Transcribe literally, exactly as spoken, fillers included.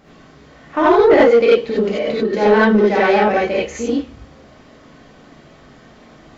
How long does it take to get to Jalan Berjaya by taxi?